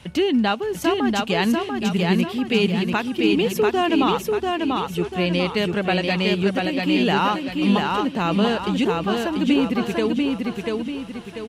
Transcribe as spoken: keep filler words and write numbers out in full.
නව සමාජිකයන් ඉදිරියෙන් කිහිපෙදී පත්වීමේ සූදානම යුක්‍රේනයට ප්‍රබල ගණයේ යුද බලගණේලා මානවතාව යුරෝප සංගමයේ ඉදිරිපිට උබේ ඉදිරිපිට උබේ ඉදිරිපිට